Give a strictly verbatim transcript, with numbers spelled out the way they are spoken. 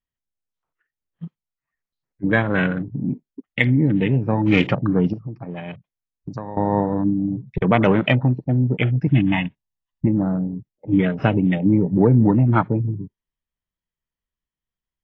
Thực ra là, em nghĩ là đấy là do nghề chọn người chứ không phải là do, kiểu, ban đầu em em không em em không thích ngành này, nhưng mà vì là gia đình là như kiểu bố em muốn em học ấy.